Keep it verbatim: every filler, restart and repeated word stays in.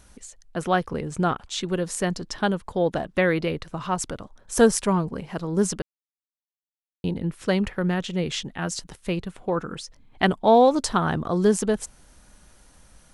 As likely as not, she would have sent a ton of coal that very day to the hospital. So strongly had Elizabeth inflamed her imagination as to the fate of hoarders. And all the time, Elizabeth